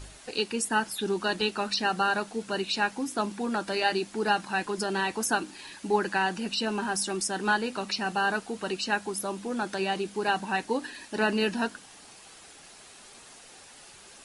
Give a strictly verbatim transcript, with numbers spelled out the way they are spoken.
एकैसाथ शुरू गर्ने कक्षा बाह्रको परीक्षाको सम्पूर्ण तयारी पूरा भएको जनाएको छ। बोर्डका अध्यक्ष महाश्रम शर्माले कक्षा बाह्रको परीक्षाको सम्पूर्ण तयारी पूरा भएको र निर्धक